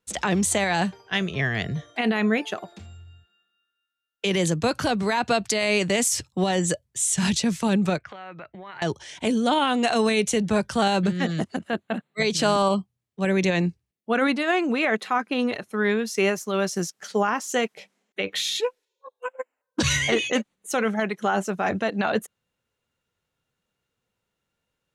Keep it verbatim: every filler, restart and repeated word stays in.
I'm Sarah. I'm Erin. And I'm Rachel. It is a book club wrap-up day. This was such a fun book club. A, a long-awaited book club. Mm. Rachel, what are we doing? What are we doing? We are talking through C S Lewis's classic fiction. it, it's sort of hard to classify, but no, it's